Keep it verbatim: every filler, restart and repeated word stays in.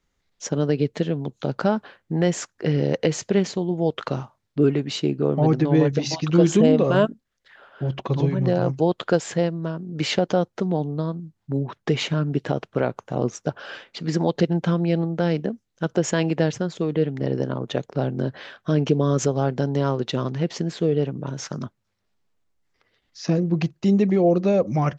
Sana da getiririm mutlaka. Nes e, espressolu vodka. Böyle bir şey görmedim. Hadi be, Normalde viski vodka duydum da sevmem. vodka Normalde duymadım. vodka sevmem. Bir shot attım ondan. Muhteşem bir tat bıraktı ağızda. İşte bizim otelin tam yanındaydım. Hatta sen gidersen söylerim nereden alacaklarını, hangi mağazalardan ne alacağını. Hepsini söylerim ben sana. Sen bu gittiğinde bir orada market